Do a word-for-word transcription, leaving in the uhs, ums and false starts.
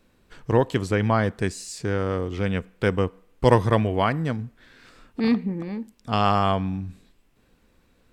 років займаєтесь, Женя, в тебе програмуванням. Mm-hmm. А,